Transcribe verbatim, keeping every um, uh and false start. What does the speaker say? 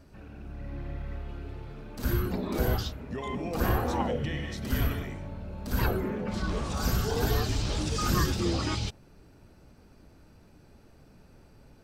Your warriors have engaged the enemy.